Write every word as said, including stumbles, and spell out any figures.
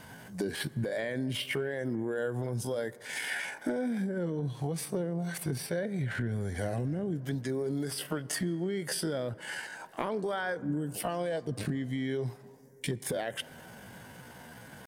the the end trend where everyone's like, eh, what's there left to say, really? I don't know. We've been doing this for two weeks, so I'm glad we're finally at the preview. Get to actually